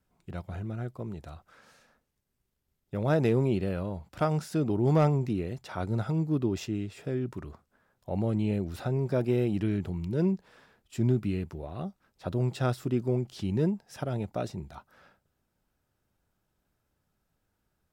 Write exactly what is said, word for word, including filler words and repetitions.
이라고 할 만할 겁니다. 영화의 내용이 이래요. 프랑스 노르망디의 작은 항구 도시 쉘브르, 어머니의 우산가게 일을 돕는 주누비에브와 자동차 수리공 기는 사랑에 빠진다.